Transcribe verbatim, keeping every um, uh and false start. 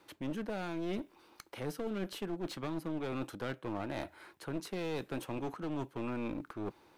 민주당이 대선을 치르고 지방선거에 오는 두 달 동안에 전체 어떤 전국 흐름을 보는 그